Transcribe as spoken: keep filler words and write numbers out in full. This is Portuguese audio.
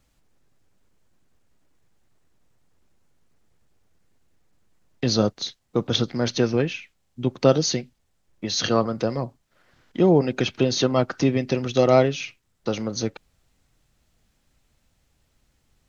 Exato. Eu penso mais ter dois do que estar assim. Isso realmente é mau. Eu, a única experiência má que tive em termos de horários, estás-me a dizer que